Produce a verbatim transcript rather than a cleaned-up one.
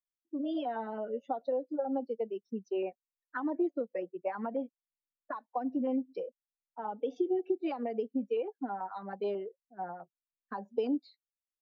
তুমি আহ সচরাচর আমরা যেটা দেখি যে আমাদের সোসাইটিতে আমাদের সাবকন্টিনেন্টে বেশিরভাগ ক্ষেত্রে আমরা দেখি যে আহ, আমাদের হাজবেন্ড